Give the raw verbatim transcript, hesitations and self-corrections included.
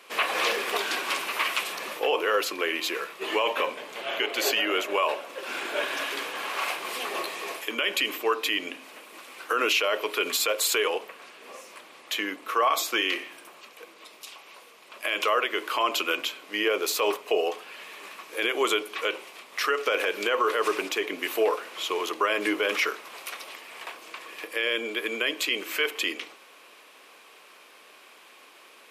Oh, there are some ladies here. Welcome. Good to see you as well. In nineteen fourteen, Ernest Shackleton set sail to cross the Antarctica continent via the South Pole, and it was a, a trip that had never ever been taken before, so it was a brand new venture. And in nineteen fifteen,